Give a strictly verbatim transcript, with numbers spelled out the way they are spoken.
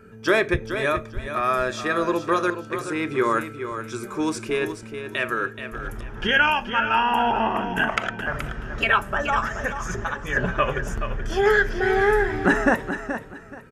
Dre picked me up. Uh, she had her little brother, Xavier, which is the coolest kid ever. ever. Get off my lawn! Get off my lawn! Get off my lawn!